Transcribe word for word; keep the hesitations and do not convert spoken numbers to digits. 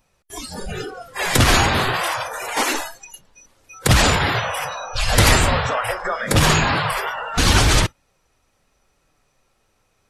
Assault drone incoming.